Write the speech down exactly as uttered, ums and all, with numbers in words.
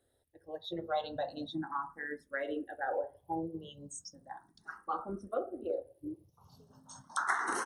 a collection of writing by Asian authors writing about what home means to them. Welcome to both of you.